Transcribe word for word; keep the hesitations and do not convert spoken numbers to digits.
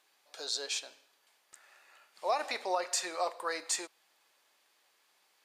position. A lot of people like to upgrade to